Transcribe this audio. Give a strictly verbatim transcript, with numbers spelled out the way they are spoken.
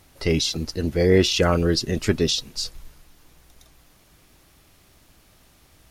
adaptations in various genres and traditions.